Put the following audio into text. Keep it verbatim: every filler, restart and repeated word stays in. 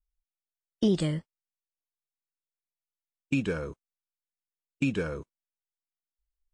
Edo. Edo. Edo.